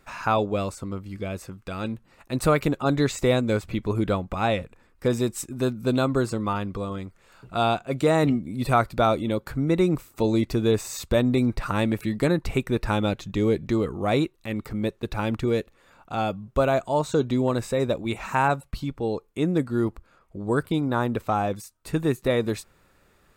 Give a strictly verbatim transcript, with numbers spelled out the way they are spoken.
how well some of you guys have done. And so I can understand those people who don't buy it, because it's the, the numbers are mind blowing. Uh, again, you talked about, you know, committing fully to this, spending time. If you're going to take the time out to do it, do it right and commit the time to it. Uh, but I also do want to say that we have people in the group working nine to fives to this day. There's